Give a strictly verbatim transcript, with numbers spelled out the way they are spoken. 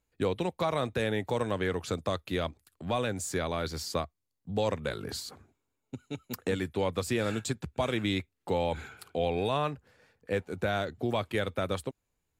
joutunut karanteeniin koronaviruksen takia valensialaisessa bordellissa. Eli tuota siellä nyt sitten pari viikkoa ollaan. Että tämä kuva kiertää, tästä